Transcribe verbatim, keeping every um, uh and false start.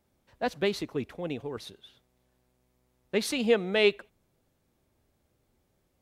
That's basically twenty horses. They see him make